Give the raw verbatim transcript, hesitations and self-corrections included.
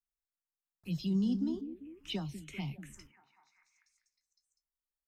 If you need me, just text.